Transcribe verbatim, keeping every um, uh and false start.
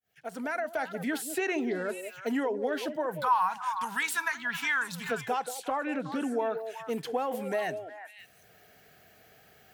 As a matter of fact, if you're sitting here and you're a worshiper of God, the reason that you're here is because God started a good work in twelve men.